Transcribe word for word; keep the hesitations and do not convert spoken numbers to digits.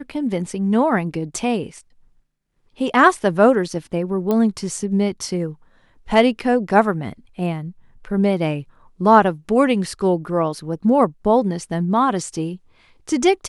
convincing nor in good taste. He asked the voters if they were willing to submit to petticoat government and permit a lot of boarding school girls with more boldness than modesty to dictate